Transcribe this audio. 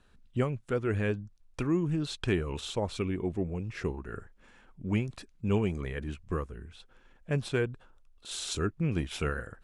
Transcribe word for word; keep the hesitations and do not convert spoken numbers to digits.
Young Featherhead threw his tail saucily over one shoulder, winked knowingly at his brothers, and said, "Certainly, sir,"